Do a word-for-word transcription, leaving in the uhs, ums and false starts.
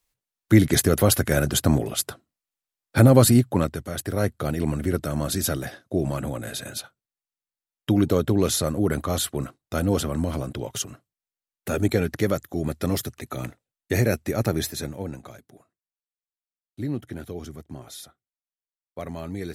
Pilkistivät vastakäännetystä mullasta. Hän avasi ikkunat ja päästi raikkaan ilman virtaamaan sisälle kuumaan huoneeseensa. Tuuli toi tullessaan uuden kasvun tai nousevan mahlan tuoksun. Tai mikä nyt kevätkuumetta nostattikaan, ja herätti atavistisen onnenkaipuun. Linnutkin touhusivat maassa. Varmaan mielessään